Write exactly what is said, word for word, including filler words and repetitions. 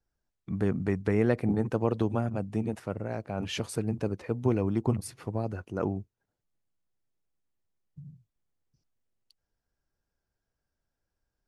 ب- بتبين لك ان انت برضو مهما الدنيا تفرقك عن الشخص اللي انت بتحبه، لو ليكوا نصيب في بعض هتلاقوه.